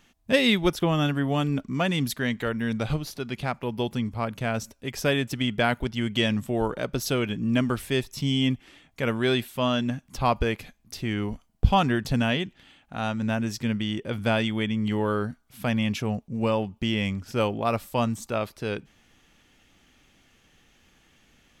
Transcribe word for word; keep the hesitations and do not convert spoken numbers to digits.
Hey, what's going on, everyone? My name is Grant Gardner, the host of the Capital Adulting Podcast. Excited to be back with you again for episode number fifteen. Got a really fun topic to ponder tonight, um, and that is going to be evaluating your financial well-being. So a lot of fun stuff to